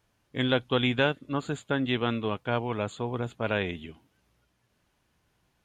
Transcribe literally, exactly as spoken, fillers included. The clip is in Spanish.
En la actualidad no se están llevando a cabo las obras para ello.